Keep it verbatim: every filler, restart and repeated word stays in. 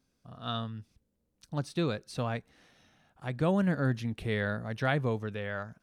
Um, let's do it. So I, I go into urgent care. I drive over there.